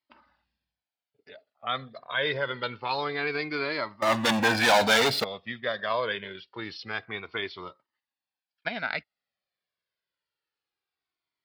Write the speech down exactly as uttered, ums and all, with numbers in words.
Yeah, I'm. I haven't been following anything today. I've I've been busy all day. So if you've got Galladay news, please smack me in the face with it. Man, I